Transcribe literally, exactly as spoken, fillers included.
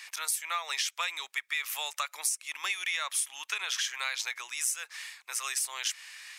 Internacional, em Espanha, o P P volta a conseguir maioria absoluta nas regionais na Galiza. Nas eleições